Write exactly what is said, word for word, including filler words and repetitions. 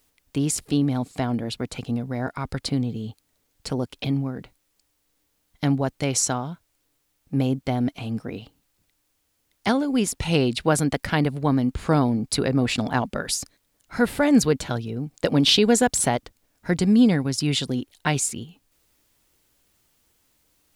these female founders were taking a rare opportunity to look inward, and what they saw made them angry. Eloise Page wasn't the kind of woman prone to emotional outbursts. Her friends would tell you that when she was upset, her demeanor was usually icy.